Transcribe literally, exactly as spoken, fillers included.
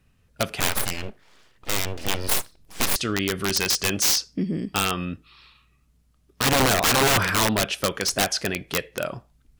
of Caspian and his history of resistance. Mm-hmm. Um, I don't know. I don't know how much focus that's going to get, though.